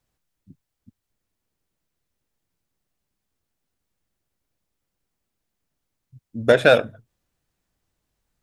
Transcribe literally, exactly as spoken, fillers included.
باشا،